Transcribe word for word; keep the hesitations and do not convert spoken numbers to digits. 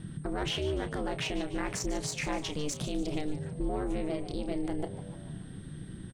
A rushing recollection of Maximev's tragedies came to him, more vivid even than the